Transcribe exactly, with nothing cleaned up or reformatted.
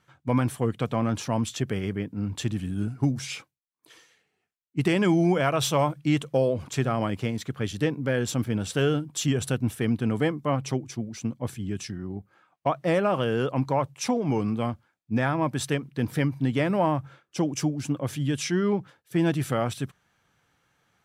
hvor man frygter Donald Trumps tilbagevenden til Det Hvide Hus. I denne uge er der så et år til det amerikanske præsidentvalg, som finder sted tirsdag den femte november to tusind og fireogtyve. Og allerede om godt to måneder, nærmere bestemt den femtende januar to tusind og fireogtyve, finder de første